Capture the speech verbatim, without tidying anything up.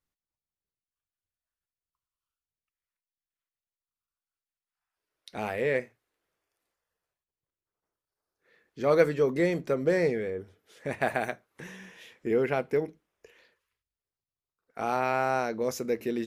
Ah, é? Joga videogame também, velho? Eu já tenho. Ah, gosta daquele